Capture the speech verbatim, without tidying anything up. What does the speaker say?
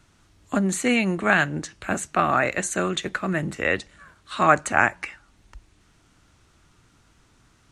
On seeing Grant pass by, a soldier commented, "Hardtack."